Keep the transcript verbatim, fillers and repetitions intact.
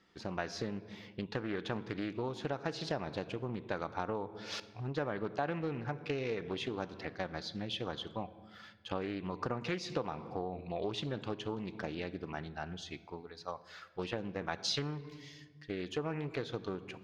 그래서 말씀 인터뷰 요청 드리고 수락하시자마자 조금 있다가 바로 혼자 말고 다른 분 함께 모시고 가도 될까요? 말씀해 주셔가지고 저희 뭐 그런 케이스도 많고 뭐 오시면 더 좋으니까 이야기도 많이 나눌 수 있고 그래서 오셨는데 마침 그 조방님께서도